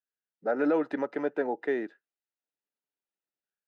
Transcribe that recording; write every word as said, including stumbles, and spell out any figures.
Dale la última que me tengo que ir.